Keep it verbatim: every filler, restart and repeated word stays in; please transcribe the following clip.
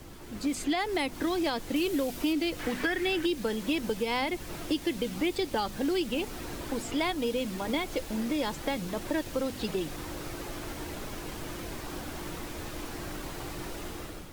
जिसलै मैट्रो यात्री लोकें दे उतरने गी बलगे बगैर इक डिब्बे च दाखल होई गे, उसलै मेरे मनै च उं'दे आस्तै नफरत भरोची गेई।